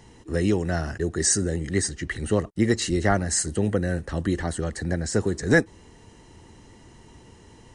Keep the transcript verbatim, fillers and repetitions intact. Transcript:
唯有呢留给世人与历史去评说了。一个企业家呢始终不能逃避他所要承担的社会责任。